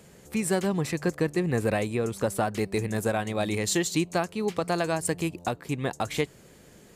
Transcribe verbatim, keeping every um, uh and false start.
काफी ज्यादा मशक्कत करते हुए नजर आएगी और उसका साथ देते हुए नजर आने वाली है सृष्टि, ताकि वो पता लगा सके कि आखिर में अक्षय